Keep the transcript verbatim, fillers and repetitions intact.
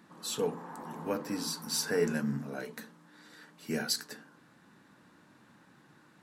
So, what is Salem like? He asked.